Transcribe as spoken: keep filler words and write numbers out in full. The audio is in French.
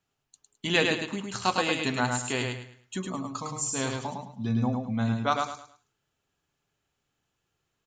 Il a depuis travaillé démasqué, tout en conservant le nom Maybach.